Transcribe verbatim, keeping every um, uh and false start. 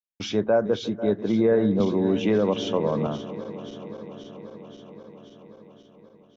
Societat de Psiquiatria i Neurologia de Barcelona.